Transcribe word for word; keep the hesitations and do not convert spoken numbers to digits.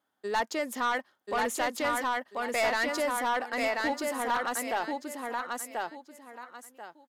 लाचे झाड, पणसाचे झाड, पेरांचे झाड, पेरांचे झाड असता, खूप झाडा असता, खूप झाडा असता.